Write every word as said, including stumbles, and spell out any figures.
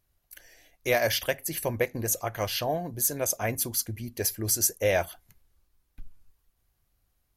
Er erstreckt sich vom Becken des Arcachon bis in das Einzugsgebiet des Flusses Eyre.